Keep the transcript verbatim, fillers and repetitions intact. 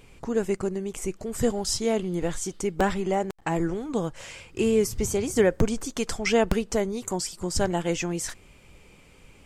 School of Economics et conférencier à l'université Bar-Ilan à Londres et spécialiste de la politique étrangère britannique en ce qui concerne la région israélienne.